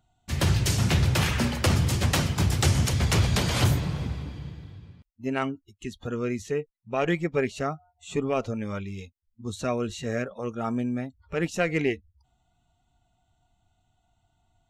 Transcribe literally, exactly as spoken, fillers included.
दिनांक इक्कीस फरवरी से बारहवीं की परीक्षा शुरुआत होने वाली है। भुसावल शहर और ग्रामीण में परीक्षा के लिए